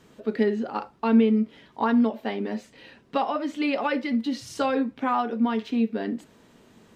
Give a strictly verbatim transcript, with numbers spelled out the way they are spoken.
because I, I mean, I'm not famous. But obviously, I'm just so proud of my achievements.